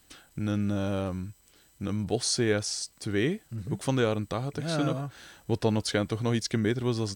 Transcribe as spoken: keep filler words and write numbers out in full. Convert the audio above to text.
een, uh, een Boss C S twee, mm-hmm. ook van de jaren tachtig. Ja, ja. Wat dan waarschijnlijk toch nog iets beter was dan